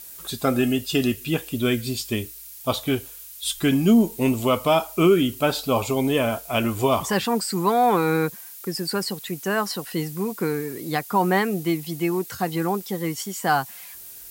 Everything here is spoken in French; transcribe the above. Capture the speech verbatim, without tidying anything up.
C'est un des métiers les pires qui doit exister. Parce que ce que nous, on ne voit pas, eux, ils passent leur journée à, à le voir. Sachant que souvent, euh, que ce soit sur Twitter, sur Facebook, il euh, y a quand même des vidéos très violentes qui réussissent à,